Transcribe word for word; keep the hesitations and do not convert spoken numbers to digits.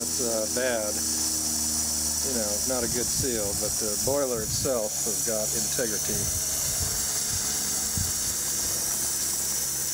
It's uh, bad, you know, not a good seal, but the boiler itself has got integrity.